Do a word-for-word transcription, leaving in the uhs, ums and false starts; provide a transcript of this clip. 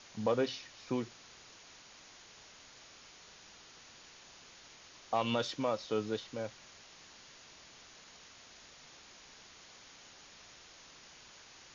Barış, sulh, anlaşma, sözleşme,